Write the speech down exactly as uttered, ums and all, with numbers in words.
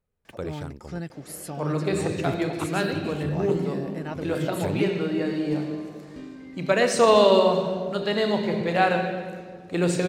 por lo que es el cambio climático en el mundo, y lo estamos viendo día a día. Y para eso no tenemos que esperar que los